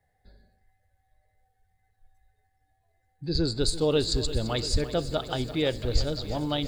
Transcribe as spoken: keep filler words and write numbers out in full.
This is the storage system. I set up the I P address as one ninety-eight